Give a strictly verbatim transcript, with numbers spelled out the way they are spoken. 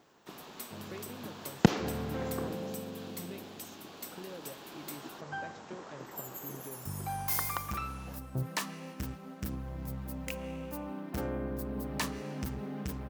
Framing the concept of response makes clear that it is contextual and contingent.